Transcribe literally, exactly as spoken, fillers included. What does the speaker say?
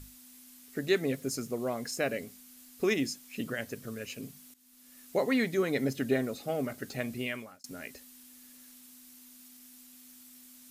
Forgive me if this is the wrong setting. Please, she granted permission. What were you doing at Mister Daniels' home after ten p m last night?